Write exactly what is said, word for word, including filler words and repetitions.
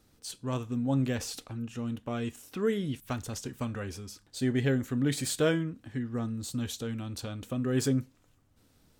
Rather than one guest, I'm joined by three fantastic fundraisers. So you'll be hearing from Lucy Stone, who runs No Stone Unturned Fundraising.